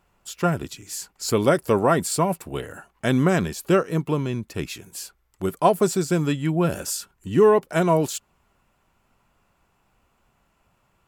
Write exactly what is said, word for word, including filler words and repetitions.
Strategies. Select the right software and manage their implementations. With offices in the U S, Europe, and Australia,